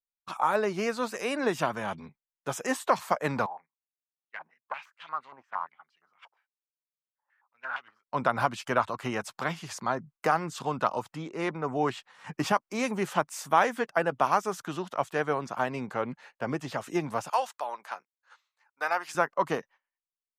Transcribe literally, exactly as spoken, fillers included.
alle Jesus ähnlicher werden. Das ist doch Veränderung. Ja, nee, das kann man so nicht sagen, haben sie gesagt. Und dann habe ich, und dann habe ich gedacht, okay, jetzt breche ich es mal ganz runter auf die Ebene, wo ich, ich habe irgendwie verzweifelt eine Basis gesucht, auf der wir uns einigen können, damit ich auf irgendwas aufbauen kann. Und dann habe ich gesagt, okay,